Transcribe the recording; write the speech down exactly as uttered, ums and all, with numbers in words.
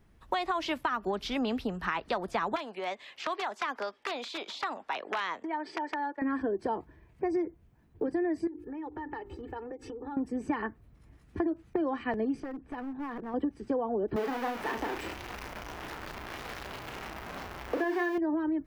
外套是法国知名品牌，要价万元，手表价格更是上百万。要笑笑要跟他合照，但是我真的是没有办法提防的情况之下，他就对我喊了一声脏话，然后就直接往我的头上这样砸下去。我当下那个画面